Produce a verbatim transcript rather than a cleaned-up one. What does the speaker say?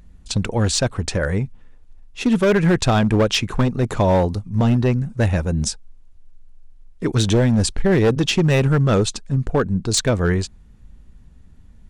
or secretary, she devoted her time to what she quaintly called minding the heavens. It was during this period that she made her most important discoveries.